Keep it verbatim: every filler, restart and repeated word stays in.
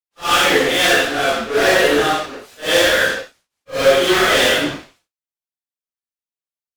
Iron hands have bread enough to spare, but you're in.